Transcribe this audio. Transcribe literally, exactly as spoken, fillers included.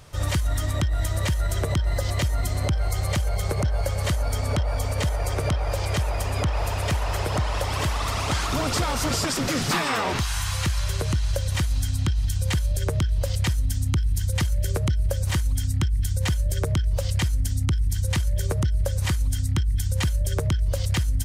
One time for the system, get down.